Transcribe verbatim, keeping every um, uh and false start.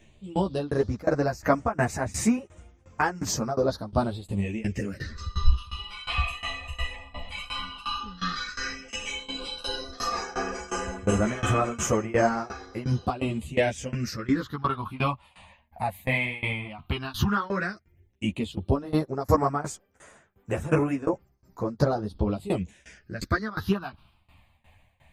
del repicar de las campanas. Así han sonado las campanas este mediodía en Teruel. Pero también han sonado en Soria, en Palencia. Son sonidos que hemos recogido hace apenas una hora y que supone una forma más de hacer ruido contra la despoblación. La España vaciada